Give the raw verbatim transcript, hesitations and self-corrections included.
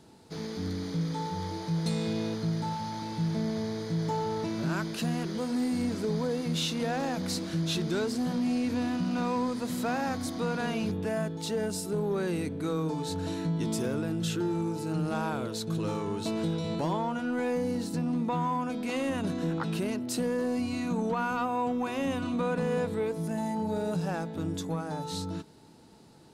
I can't believe the way she acts. She doesn't even know the facts. But ain't that just the way it goes? You're telling truths and liars' clothes. Born and raised and born again. I can't tell you why or when, but everything will happen twice.